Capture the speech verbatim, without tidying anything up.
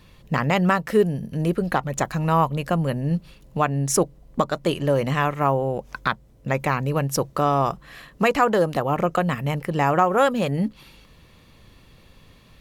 หนาแน่นมากขึ้นนี่เพิ่งกลับมาจากข้างนอกนี่ก็เหมือนวันศุกร์ปกติเลยนะคะเราอัดรายการนี้วันศุกร์ก็ไม่เท่าเดิมแต่ว่ารถก็หนาแน่นขึ้นแล้วเราเริ่มเห็น